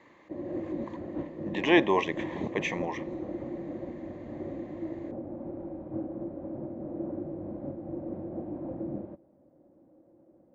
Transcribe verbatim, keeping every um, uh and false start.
диджей Дождик, почему же?